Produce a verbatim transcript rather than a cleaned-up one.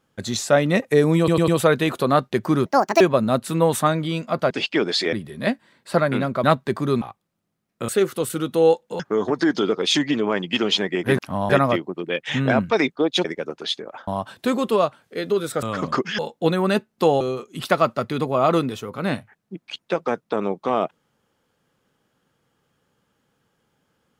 実際ね、運用、運用されていくとなってくると、例えば夏の参議院あたりでね、さらになんかなってくるな、うん、政府とすると本当に言うとだから衆議院の前に議論しなきゃいけないということで、うん、やっぱりこれちょっとやり方としては。あということは、えどうですか、うん、おねおねっと行きたかったっていうところはあるんでしょうかね。行きたかったのか